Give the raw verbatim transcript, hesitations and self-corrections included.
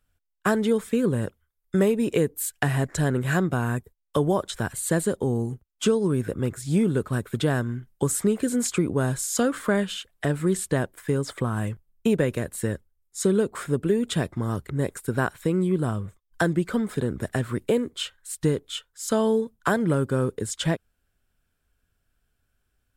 And you'll feel it. Maybe it's a head-turning handbag, a watch that says it all, jewelry that makes you look like the gem, or sneakers and streetwear so fresh every step feels fly. eBay gets it. So look for the blue check mark next to that thing you love and be confident that every inch, stitch, sole, and logo is checked.